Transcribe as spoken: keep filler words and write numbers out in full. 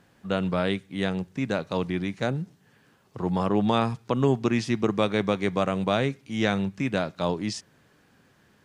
dan baik yang tidak kau dirikan, rumah-rumah penuh berisi berbagai-bagai barang baik yang tidak kau isi.